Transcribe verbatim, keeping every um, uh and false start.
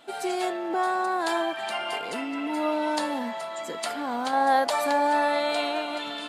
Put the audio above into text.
trên ba đêm mùa giật khát thay.